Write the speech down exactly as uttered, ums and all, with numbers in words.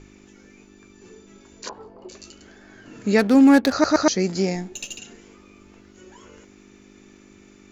Я думаю, это хорошая идея.